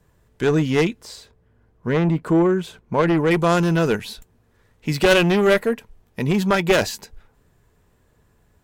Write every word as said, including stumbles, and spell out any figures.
Billy Yates, Randy Coors, Marty Raybon, and others. He's got a new record, and he's my guest.